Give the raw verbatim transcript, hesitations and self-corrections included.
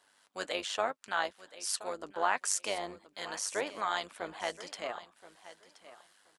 With a sharp knife, score the black skin in a straight line from head to tail.